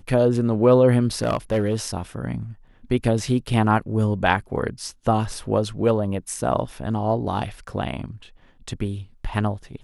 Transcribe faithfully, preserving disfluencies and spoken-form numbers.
because in the willer himself there is suffering, because he cannot will backwards, thus was willing itself and all life claimed to be penalty.